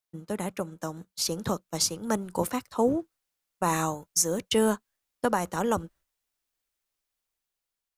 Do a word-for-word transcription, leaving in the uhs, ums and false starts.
tôi đã trùng tụng xiển thuật và xiển minh của Phát Thú. Vào giữa trưa, tôi bày tỏ lòng